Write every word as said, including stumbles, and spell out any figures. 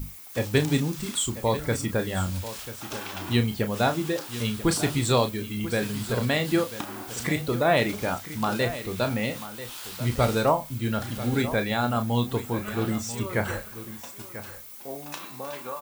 E benvenuti su Podcast Italiano. Io mi chiamo Davide e in questo episodio di livello intermedio, scritto da Erika ma letto da me, vi parlerò di una figura italiana molto folcloristica.